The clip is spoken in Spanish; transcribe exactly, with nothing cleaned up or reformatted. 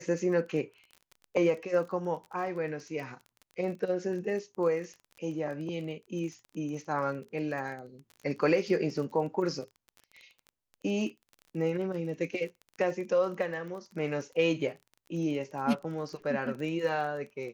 eso, sino que ella quedó como, ay, bueno, sí, ajá. Entonces después ella viene y, y estaban en la, el colegio, hizo un concurso. Y, nena, imagínate que casi todos ganamos menos ella. Y ella estaba como súper ardida de que